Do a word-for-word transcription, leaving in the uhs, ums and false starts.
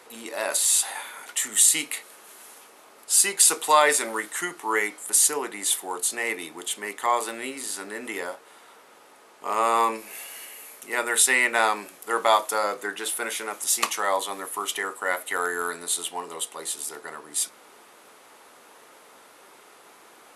E S to seek seek supplies and recuperate facilities for its navy, which may cause unease in India. Um, yeah, they're saying um, they're about uh, they're just finishing up the sea trials on their first aircraft carrier, and this is one of those places they're going to resupply.